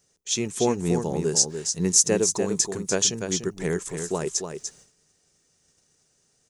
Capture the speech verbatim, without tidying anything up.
She informed me of all this, and instead of going to confession, we prepared for flight.